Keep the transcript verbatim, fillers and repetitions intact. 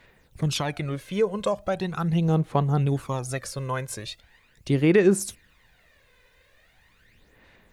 von Schalke null vier und auch bei den Anhängern von Hannover sechsundneunzig. Die Rede ist